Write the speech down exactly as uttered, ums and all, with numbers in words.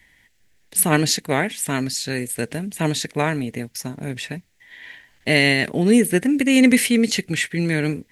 Sarmaşık var. Sarmaşık'ı izledim. Sarmaşıklar mıydı yoksa öyle bir şey. Ee, onu izledim. Bir de yeni bir filmi çıkmış bilmiyorum.